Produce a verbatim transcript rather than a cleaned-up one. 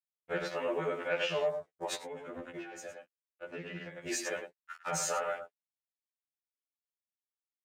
Ми встановили першого московського князя та декілька містер, а саме